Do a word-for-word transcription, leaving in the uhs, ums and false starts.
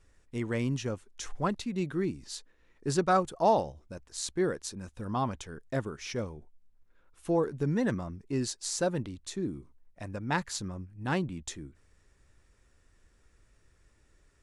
A range of twenty degrees is about all that the spirits in a thermometer ever show, for the minimum is seventy-two and the maximum ninety-two.